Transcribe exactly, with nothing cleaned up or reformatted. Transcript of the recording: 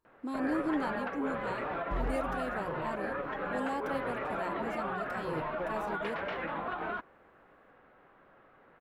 मानो होननानै बुङोब्ला उबेर ड्राइभार आरो अला ड्राइभारफोरा मोजांबो थायो, गाज्रिबो